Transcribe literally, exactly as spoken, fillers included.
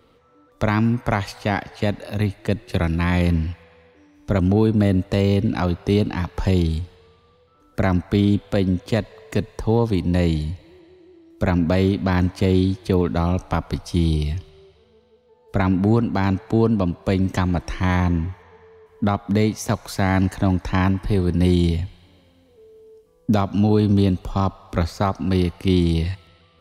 Pram prascha chật rikit tranain. Pramui maintain ao tiên apay. Pram pi pin chật kịch thua vị này. Pram bay ban chay châu đol papachia. Pram buôn ban buôn bầm pin cam than. Đọc đế sọc san khổng than phê vini. Đọc mùi miền phọp prasop mê kia.